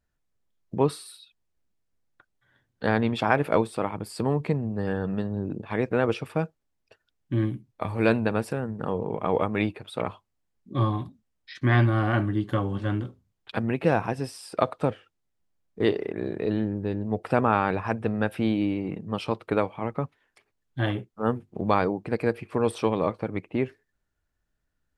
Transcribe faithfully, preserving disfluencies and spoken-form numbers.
بص، يعني مش عارف أوي الصراحة، بس ممكن آه، من الحاجات اللي أنا بشوفها امم. هولندا مثلا أو أو أمريكا بصراحة. اه، اشمعنى امريكا وهولندا؟ أمريكا حاسس أكتر ال- ال- المجتمع لحد ما في نشاط كده وحركة. اي. تمام، وبعد وكده كده في فرص شغل أكتر بكتير.